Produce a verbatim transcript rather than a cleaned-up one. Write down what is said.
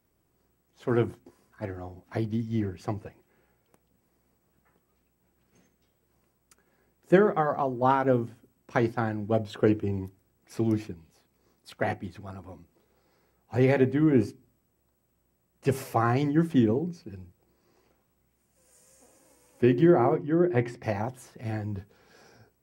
sort of, I don't know, I D E or something. There are a lot of Python web scraping solutions. Scrappy's one of them. All you got to do is define your fields and figure out your X paths and